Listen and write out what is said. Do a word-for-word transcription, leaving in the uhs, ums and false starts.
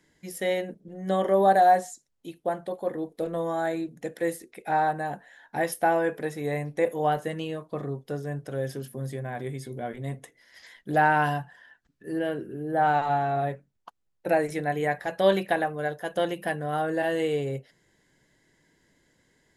Dicen, no robarás y cuánto corrupto no hay de pres- que han- ha, ha estado de presidente o ha tenido corruptos dentro de sus funcionarios y su gabinete. La, la, la tradicionalidad católica, la moral católica no habla de